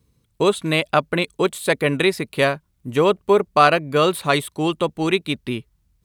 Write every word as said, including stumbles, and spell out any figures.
ਉਸ ਨੇ ਆਪਣੀ ਉੱਚ ਸੈਕੰਡਰੀ ਸਿੱਖਿਆ Jodhpur park girls high school ਤੋਂ ਪੂਰੀ ਕੀਤੀ।